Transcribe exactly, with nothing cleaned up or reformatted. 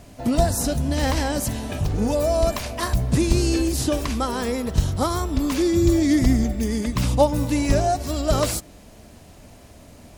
blessedness, what a peace of mind. I'm leaning on the everlasting.